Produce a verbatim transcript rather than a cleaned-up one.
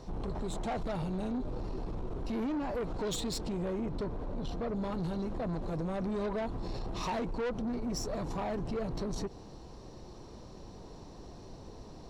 प्रतिष्ठा का हनन की ही ना एक कोशिश की गई तो उस पर मानहानि का मुकदमा भी होगा। हाई कोर्ट में इस एफ आई आर की अथॉरिटी